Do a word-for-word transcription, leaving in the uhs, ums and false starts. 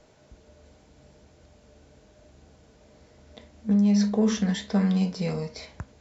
мне скучно что мне делать